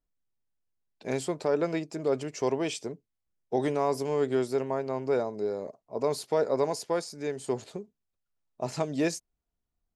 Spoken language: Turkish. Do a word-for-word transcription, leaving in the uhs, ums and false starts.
En son Tayland'a gittiğimde acı bir çorba içtim. O gün ağzımı ve gözlerim aynı anda yandı ya. Adam spi adama spicy diye mi sordum? Adam yes.